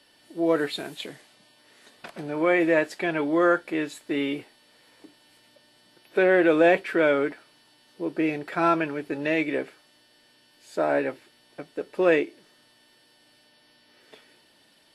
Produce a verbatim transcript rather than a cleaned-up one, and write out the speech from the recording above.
water sensor. And the way that's going to work is the third electrode will be in common with the negative side of, of the plate.